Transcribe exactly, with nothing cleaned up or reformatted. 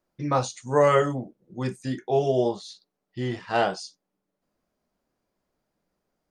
He must row with the oars he has.